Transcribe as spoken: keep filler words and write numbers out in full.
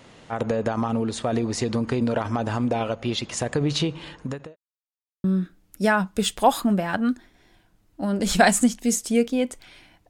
د دامان ولسوالۍ اوسیدونکی نور احمد هم د هغه پیښې کیسه کوي چې ja besprochen werden. Und ich weiß nicht, wie es dir geht.